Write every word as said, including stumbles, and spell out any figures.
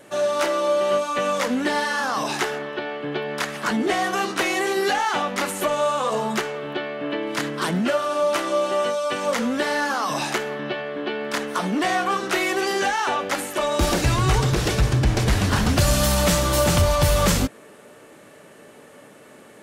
Oh, now I've never been in love before. I know now I've never been in love before you. I know.